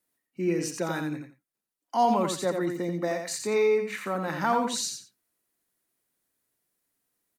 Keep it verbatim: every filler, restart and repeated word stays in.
He has done almost everything backstage, front of house.